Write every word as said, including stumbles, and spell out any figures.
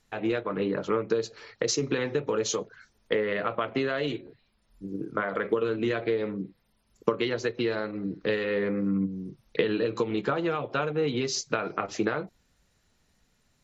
a día con ellas, ¿no? Entonces, es simplemente por eso. Eh, a partir de ahí, me recuerdo el día que, porque ellas decían, eh, el, el comunicado ha llegado tarde y es tal, al final,